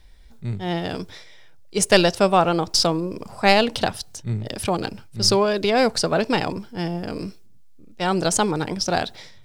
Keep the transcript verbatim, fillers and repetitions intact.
Mm. Eh, istället för att vara något som stjäl kraft mm. eh, från en. För mm. så, det har jag också varit med om eh, i andra sammanhang. Sådär.